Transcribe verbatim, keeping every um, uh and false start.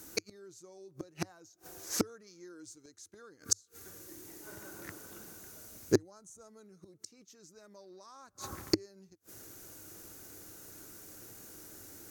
eight years old but has thirty years of experience. They want someone who teaches them a lot in